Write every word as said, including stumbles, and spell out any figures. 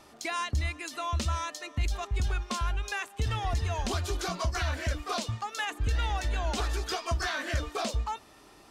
Got niggas online, think they fucking with mine. I'm asking all y'all, what you come around here for? I'm asking all y'all, what you come around here for? I'm